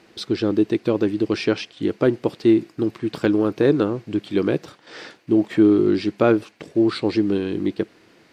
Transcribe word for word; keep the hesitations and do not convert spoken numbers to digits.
parce que j'ai un détecteur d'avis de recherche qui n'a pas une portée non plus très lointaine, hein, deux kilomètres. Donc euh, j'ai pas trop changé mes, mes capacités.